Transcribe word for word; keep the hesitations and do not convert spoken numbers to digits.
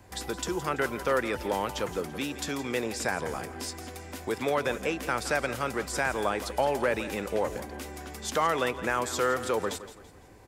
It's the two hundred thirtieth launch of the V two mini satellites. With more than eight thousand seven hundred satellites already in orbit, Starlink now serves over